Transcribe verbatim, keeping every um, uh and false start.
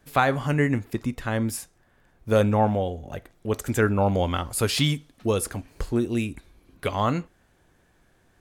five hundred fifty times the normal, like what's considered normal amount. So she was completely gone.